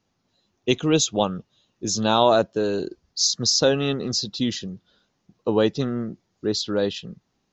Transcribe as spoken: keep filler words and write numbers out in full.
Icarus One is now at the Smithsonian Institution awaiting restoration.